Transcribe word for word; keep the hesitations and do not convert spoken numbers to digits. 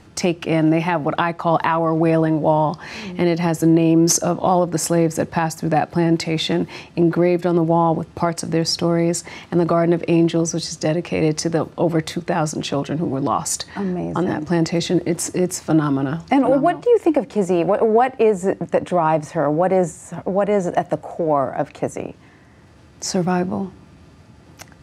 take in. They have what I call our Wailing Wall, mm-hmm. and it has the names of all of the slaves that passed through that plantation engraved on the wall with parts of their stories, and the Garden of Angels, which is dedicated to the over two thousand children who were lost Amazing. on that plantation. It's it's phenomena. And phenomenal. What do you think of Kizzy? What what is it that drives her? What is what is at the core of Kizzy? Survival.